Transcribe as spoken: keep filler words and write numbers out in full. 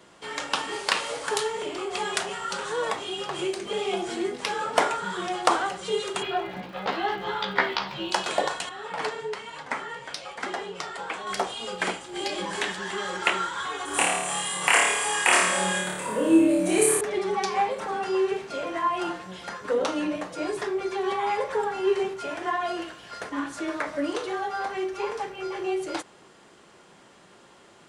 अपनी